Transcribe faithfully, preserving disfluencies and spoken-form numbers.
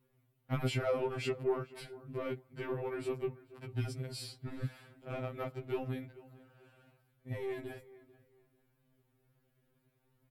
I'm not sure how the ownership worked, but they were owners of the, the business, uh, not the building. And